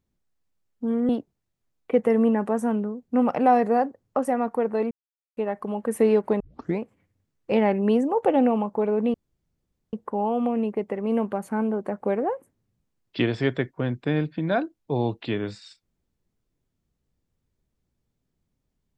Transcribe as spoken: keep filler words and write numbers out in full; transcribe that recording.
Mm, ¿y qué termina pasando? No, ma- la verdad, o sea, me acuerdo del que era como que se dio cuenta que era el mismo, pero no me acuerdo ni, ni cómo, ni qué terminó pasando, ¿te acuerdas? ¿Quieres que te cuente el final o quieres